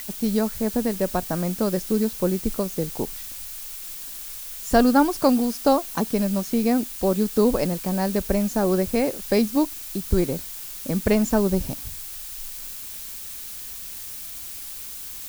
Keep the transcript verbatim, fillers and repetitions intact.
Castillo, jefe del Departamento de Estudios Políticos del C U C H. Saludamos con gusto a quienes nos siguen por YouTube en el canal de Prensa U D G, Facebook y Twitter en Prensa U D G.